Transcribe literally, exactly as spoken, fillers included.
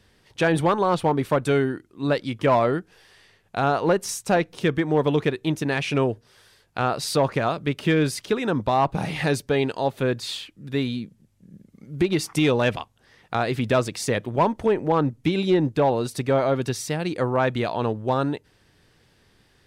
James, one last one before I do let you go. Uh, let's take a bit more of a look at international uh, soccer, because Kylian Mbappe has been offered the biggest deal ever, uh, if he does accept. one point one billion dollars to go over to Saudi Arabia on a one